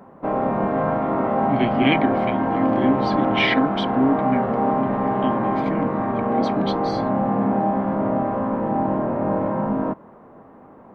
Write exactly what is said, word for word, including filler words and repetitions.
The Yeager family lives in Sharpsburg, Maryland, on a farm that raised horses.